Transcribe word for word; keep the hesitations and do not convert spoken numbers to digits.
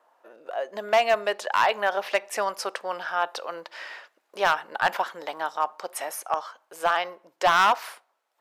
eine Menge mit eigener Reflexion zu tun hat und ja, einfach ein längerer Prozess auch sein darf